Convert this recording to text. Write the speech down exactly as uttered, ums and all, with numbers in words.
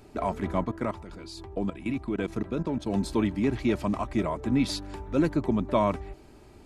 Afrika bekragtig is. Onder hierdie kode verbind ons ons tot die weergee van akkurate nuus, billike kommentaar